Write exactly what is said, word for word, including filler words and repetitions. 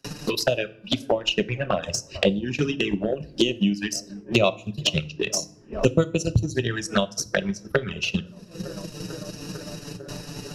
Those set up before shipping them eyes, and usually they won't give users the option to change this. The purpose of this video is not to spread misinformation.